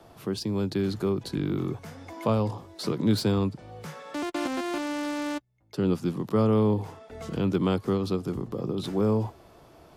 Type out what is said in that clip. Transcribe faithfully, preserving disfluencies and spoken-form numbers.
First thing you want to do is go to File, select New Sound, turn off the vibrato and the macros of the vibrato as well.